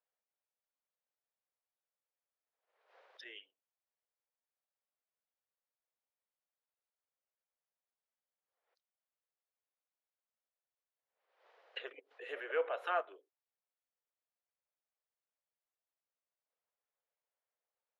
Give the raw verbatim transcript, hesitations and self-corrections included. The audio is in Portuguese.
Sim. Revi reviver o passado?